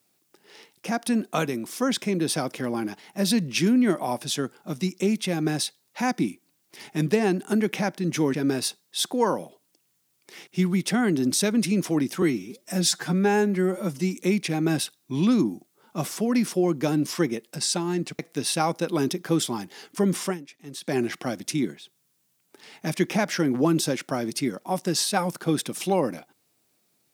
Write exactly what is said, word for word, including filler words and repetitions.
Captain Udding first came to South Carolina as a junior officer of the H M S Happy, and then under Captain George M S Squirrel. He returned in seventeen forty-three as commander of the H M S Loo, a forty-four gun frigate assigned to protect the South Atlantic coastline from French and Spanish privateers. After capturing one such privateer off the south coast of Florida,